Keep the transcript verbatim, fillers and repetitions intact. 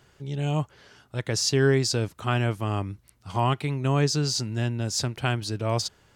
you know, like a series of kind of um, honking noises, and then uh, sometimes it also